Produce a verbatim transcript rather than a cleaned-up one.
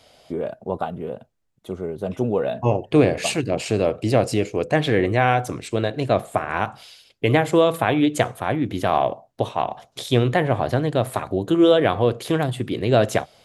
觉，我感觉就是咱中国人，哦，对，对吧？是的，是的，比较接触。但是人家怎么说呢？那个法，人家说法语讲法语比较不好听，但是好像那个法国歌，然后听上去比那个讲